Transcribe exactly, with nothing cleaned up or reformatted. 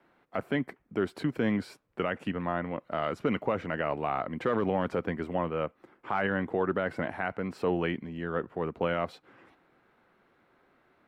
I think there's two things that I keep in mind. Uh, it's been a question I got a lot. I mean, Trevor Lawrence, I think, is one of the higher-end quarterbacks, and it happened so late in the year right before the playoffs.